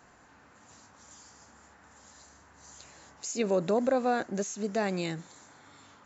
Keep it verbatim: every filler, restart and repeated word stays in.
всего доброго до свидания